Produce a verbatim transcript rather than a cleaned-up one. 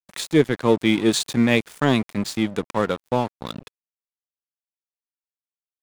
next difficulty is to make Frank conceive the part of Falkland.